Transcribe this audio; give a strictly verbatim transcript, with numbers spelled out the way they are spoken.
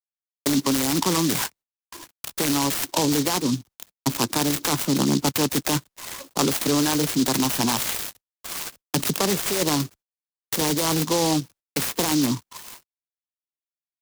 de la impunidad en Colombia, que nos obligaron a sacar el caso de la Unión Patriótica a los tribunales internacionales. Aquí pareciera que hay algo extraño